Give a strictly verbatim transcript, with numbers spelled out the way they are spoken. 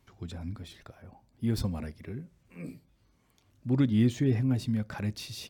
주고자 한 것일까요? 이어서 말하기를 무릇 예수의 행하시며 가르치신